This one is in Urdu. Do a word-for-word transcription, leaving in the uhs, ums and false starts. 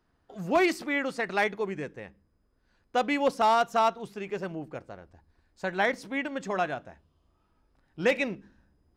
وہی سپیڈ اس سیٹلائٹ کو بھی دیتے ہیں، تبھی وہ ساتھ ساتھ اس طریقے سے موو کرتا رہتا ہے. سیٹلائٹ سپیڈ میں چھوڑا جاتا ہے، لیکن